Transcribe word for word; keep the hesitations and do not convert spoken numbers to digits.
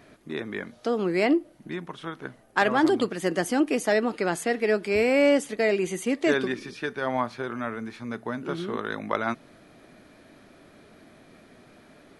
Bien, bien. ¿Todo muy bien? Bien, por suerte. Armando, tu presentación, que sabemos que va a ser, creo que cerca del diecisiete. El tu... diecisiete vamos a hacer una rendición de cuentas uh-huh. sobre un balance.